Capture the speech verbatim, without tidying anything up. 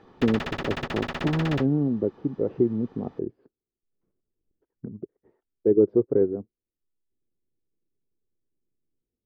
Caramba, que eu achei muito massa isso. Pegou de surpresa.